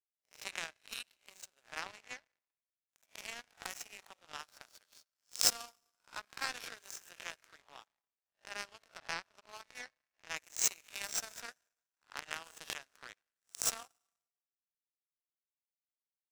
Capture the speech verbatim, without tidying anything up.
They got heat into the valley here, and I see a couple of knock sensors. So I'm kind of sure this is a jet-free block. And I look at the back of the block here, and I can see a cam sensor. I know it's a jet-free. So